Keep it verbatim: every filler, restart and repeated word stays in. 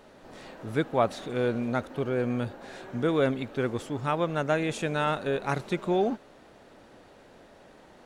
Wykład, na którym byłem i którego słuchałem, nadaje się na artykuł